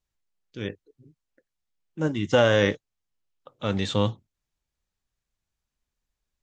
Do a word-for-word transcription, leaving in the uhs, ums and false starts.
对，那你在呃，你说